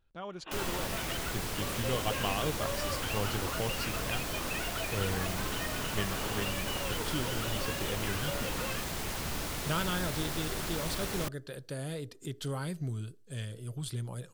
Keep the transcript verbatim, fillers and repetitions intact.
Now it is cleared away. Det, det fylder ret meget faktisk i forhold til, hvor kort tid det er. Øh, men, men det betyder nødvendigvis, at det er mere ligegyldigt. Nej, nej, og det, det, det er også rigtigt nok, at der er et, et drive mod uh, Jerusalem, og,